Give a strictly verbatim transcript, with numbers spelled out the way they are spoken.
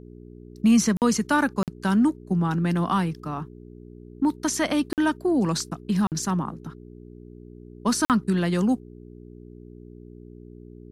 niin se voisi tarkoittaa nukkumaan menoaikaa, mutta se ei kyllä kuulosta ihan samalta. Osaan kyllä jo lukea.